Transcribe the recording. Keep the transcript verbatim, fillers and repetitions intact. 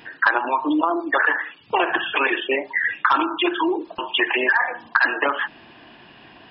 Kana mootummaan bakka itti sirreessee kan hojjetu hojjetee kan dafu